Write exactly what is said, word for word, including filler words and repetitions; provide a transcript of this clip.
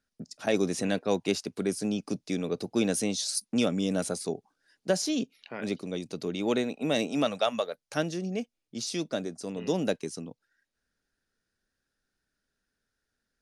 背後で背中を消してプレスに行くっていうのが得意な選手には見えなさそうだし、はい、藤井君が言った通り俺 今, 今のガンバが単純にねいっしゅうかんでそのどんだけその、